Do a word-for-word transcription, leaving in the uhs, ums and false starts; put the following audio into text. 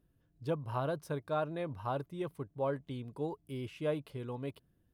जब भारत सरकार ने भारतीय फ़ुटबॉल टीम को एशियाई खेलों में